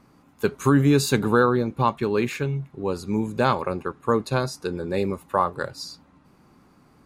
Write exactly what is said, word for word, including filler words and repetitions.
The previous agrarian population was moved out under protest in the name of progress.